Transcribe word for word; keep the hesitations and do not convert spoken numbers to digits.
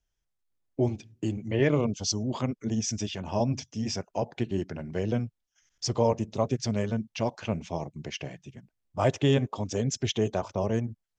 Und in mehreren Versuchen ließen sich anhand dieser abgegebenen Wellen sogar die traditionellen Chakrenfarben bestätigen. Weitgehend Konsens besteht auch darin,